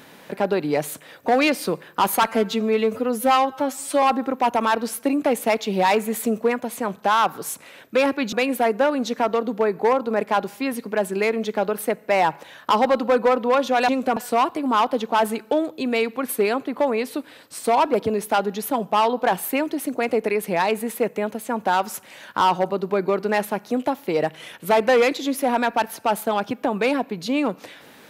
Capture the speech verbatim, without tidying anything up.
mercadorias. Com isso, a saca de milho em Cruz Alta sobe para o patamar dos trinta e sete reais e cinquenta centavos. Bem rapidinho, bem Zaidão, indicador do boi gordo do mercado físico brasileiro, indicador C P E A. A arroba do boi gordo hoje, olha, só tem uma alta de quase um vírgula cinco por cento e, com isso, sobe aqui no estado de São Paulo para cento e cinquenta e três reais e setenta centavos a arroba do boi gordo nessa quinta-feira. Zaidão, antes de encerrar minha participação aqui também rapidinho,